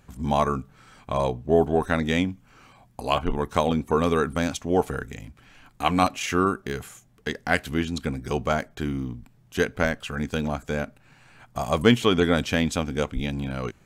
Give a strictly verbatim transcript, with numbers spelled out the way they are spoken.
modern uh, World War kind of game. A lot of people are calling for another Advanced Warfare game. I'm not sure if Activision's going to go back to jetpacks or anything like that. Uh, eventually, they're going to change something up again. You know,